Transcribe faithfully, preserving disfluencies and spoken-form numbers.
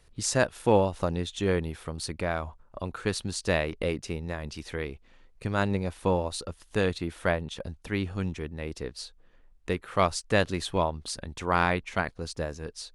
He set forth on his journey from Ségou on Christmas Day eighteen ninety-three, commanding a force of thirty French and three hundred natives. They crossed deadly swamps and dry, trackless deserts,